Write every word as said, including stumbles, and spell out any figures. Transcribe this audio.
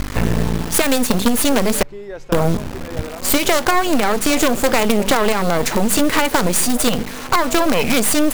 下面请听新闻的详细内容。随着高疫苗接种覆盖率照亮了重新开放的西境，澳洲每日新